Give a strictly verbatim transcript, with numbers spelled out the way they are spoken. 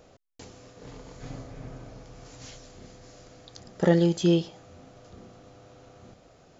про людей